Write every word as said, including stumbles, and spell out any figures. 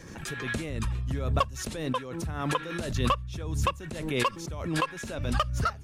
To begin, you're about to spend your time with a legend. Shows since a decade, starting with a seven. Stats